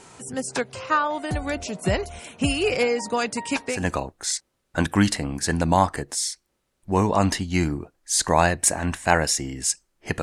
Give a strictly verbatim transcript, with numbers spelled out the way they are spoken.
Mister Calvin Richardson. He is going to kick the synagogues and greetings in the markets. Woe unto you, scribes and Pharisees,